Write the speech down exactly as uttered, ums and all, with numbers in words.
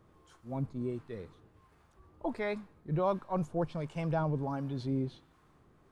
twenty-eight days. Okay, your dog unfortunately came down with Lyme disease.